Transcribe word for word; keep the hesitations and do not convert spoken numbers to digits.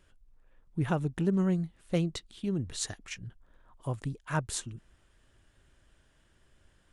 we have a glimmering, faint human perception of the absolute.